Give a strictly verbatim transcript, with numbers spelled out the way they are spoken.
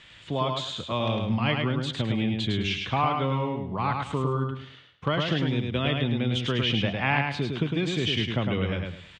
influx of migrants coming into Chicago, Rockford, pressuring the Biden administration to act. Could this issue come to a head?